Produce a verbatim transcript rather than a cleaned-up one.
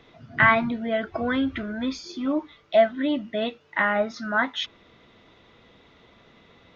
and we're going to miss you every bit as much